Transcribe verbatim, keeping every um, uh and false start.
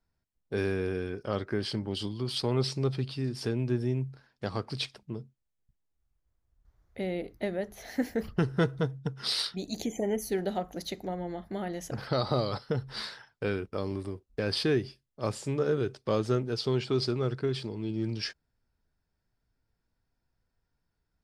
Ee, arkadaşın bozuldu. Sonrasında peki senin dediğin ya haklı çıktın mı? Ee, evet. Bir iki sene sürdü haklı çıkmam ama maalesef. Aha. Evet, anladım. Ya şey aslında evet bazen ya sonuçta o senin arkadaşın, onun iyiliğini düşün.